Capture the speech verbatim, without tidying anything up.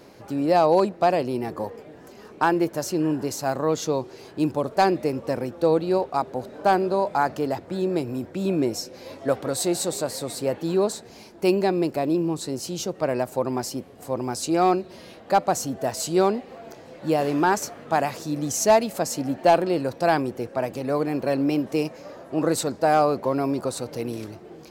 Actividad hoy para el INACOP. ANDE está haciendo un desarrollo importante en territorio, apostando a que las pymes, MIPYMES, los procesos asociativos tengan mecanismos sencillos para la formación, capacitación y además para agilizar y facilitarles los trámites para que logren realmente un resultado económico sostenible.